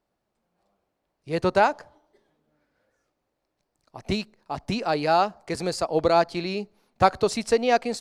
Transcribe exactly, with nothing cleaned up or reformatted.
Je to tak? A ty, a ty a ja, keď sme sa obrátili, tak to síce nejakým